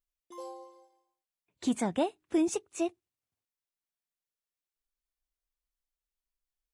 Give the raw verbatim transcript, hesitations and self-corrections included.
기적의 분식집.